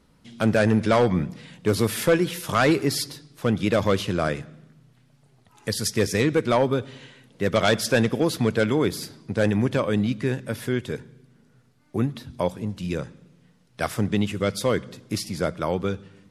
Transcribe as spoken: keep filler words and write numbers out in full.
an deinen Glauben, der so völlig frei ist von jeder Heuchelei. Es ist derselbe Glaube, der bereits deine Großmutter Lois und deine Mutter Eunike erfüllte. Und auch in dir. Davon bin ich überzeugt, ist dieser Glaube